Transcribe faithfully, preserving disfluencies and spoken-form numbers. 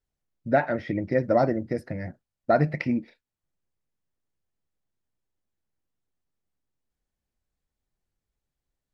لا مش في الامتياز، ده بعد الامتياز كمان، بعد التكليف.